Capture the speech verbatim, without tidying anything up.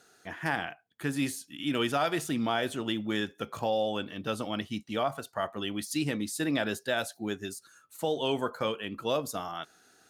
a hat because he's, you know, he's obviously miserly with the coal and, and doesn't want to heat the office properly. We see him, he's sitting at his desk with his full overcoat and gloves on.